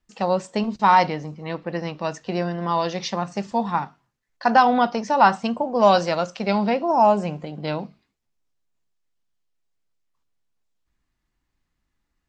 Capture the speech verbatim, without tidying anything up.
que elas têm várias, entendeu? Por exemplo, elas queriam ir numa loja que chama Sephora. Cada uma tem, sei lá, cinco gloss, e elas queriam ver gloss, entendeu?